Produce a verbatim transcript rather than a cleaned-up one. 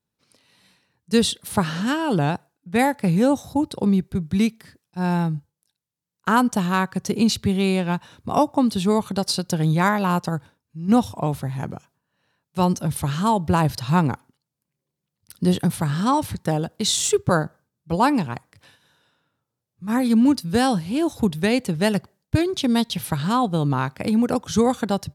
Dus verhalen werken heel goed om je publiek uh, aan te haken, te inspireren, maar ook om te zorgen dat ze het er een jaar later nog over hebben. Want een verhaal blijft hangen. Dus een verhaal vertellen is super belangrijk. Maar je moet wel heel goed weten welk punt je met je verhaal wil maken. En je moet ook zorgen dat de